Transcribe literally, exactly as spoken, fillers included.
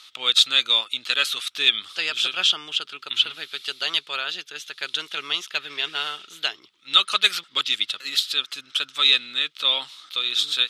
społecznego interesu w tym... To ja że... przepraszam, muszę tylko mhm. przerwać, powiedzieć oddanie po razie, to jest taka dżentelmeńska wymiana zdań. No kodeks Bodziewicza. Jeszcze ten przedwojenny to, to jeszcze